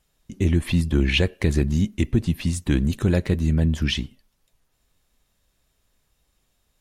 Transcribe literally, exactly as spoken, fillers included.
est le fils de Jacques Casady et petit-fils de Nicolas Kadimanzouji.